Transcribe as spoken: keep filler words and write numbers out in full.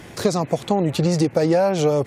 Très important, on utilise des paillages